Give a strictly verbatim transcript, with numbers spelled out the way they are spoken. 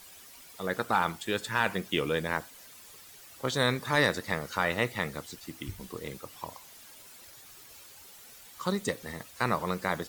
อะไรก็ตามเชื้อชาติยังเกี่ยวเลยนะครับเพราะฉะนั้นถ้าอยากจะแข่งกับใครให้แข่งกับสถิติของตัวเองก็พอข้อที่เจ็ดนะฮะการออกกำลังกายเป็น